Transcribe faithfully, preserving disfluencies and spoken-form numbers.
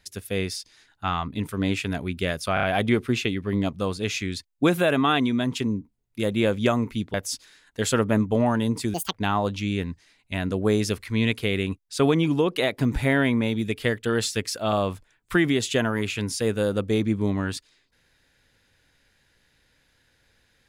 face-to-face um, information that we get. So I, I do appreciate you bringing up those issues. With that in mind, you mentioned the idea of young people. That's they're sort of been born into this technology and and the ways of communicating. So when you look at comparing maybe the characteristics of previous generations, say the the baby boomers,